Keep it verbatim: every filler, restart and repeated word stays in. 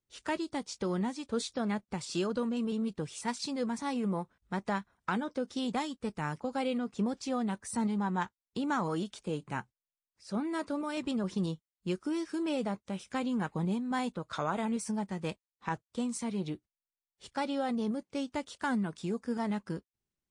光たちと同じ年となった汐留ミミと久しぬ正湯も、また、あの時抱いてた憧れの気持ちをなくさぬまま、今を生きていた。そんな灯火の日に、行方不明だった光がごねんまえと変わらぬ姿で発見される。光は眠っていた期間の記憶がなく、